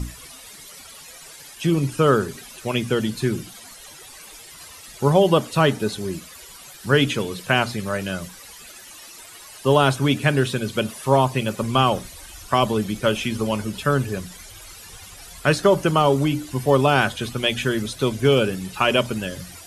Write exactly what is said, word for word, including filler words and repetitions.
June third, twenty thirty-two. We're holed up tight this week. Rachel is passing right now. The last week, Henderson has been frothing at the mouth, probably because she's the one who turned him. I scoped him out a week before last just to make sure he was still good and tied up in there.